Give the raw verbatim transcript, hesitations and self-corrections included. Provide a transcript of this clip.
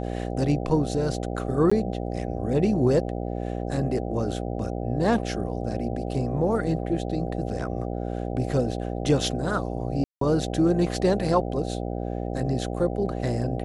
that he possessed courage and ready wit, and it was but natural that he became more interesting to them, because just now he was to an extent helpless, and his crippled hand